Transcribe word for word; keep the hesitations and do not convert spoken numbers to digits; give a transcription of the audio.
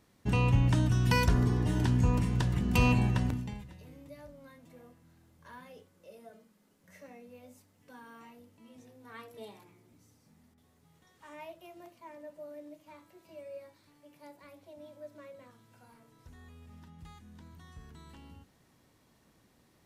In the lunchroom, I am courteous by using my manners. I am accountable in the cafeteria because I can eat with my mouth closed.